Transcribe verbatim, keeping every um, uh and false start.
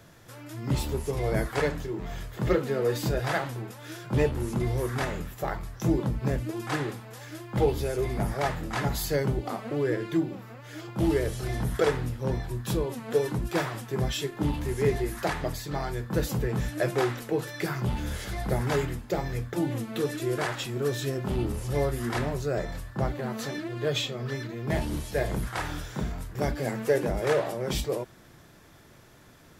Místo toho jak retru, v prdeli se hrabu, nebudu hodnej, fakt furt nebudu. Pozeru na hlavu, naseru a ujedu. Ujedu první holku, co potkám. Ty vaše kulty vědí, tak maximálně testy about potkám. Tam nejdu, tam nepůjdu, to ti radši rozjebu. Holý mozek, dvakrát jsem odešel, nikdy neutek. Dvakrát teda jo, ale šlo